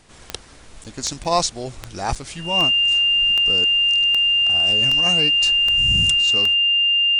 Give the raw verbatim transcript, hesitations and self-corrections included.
I think it's impossible. Laugh if you want, but I am right. So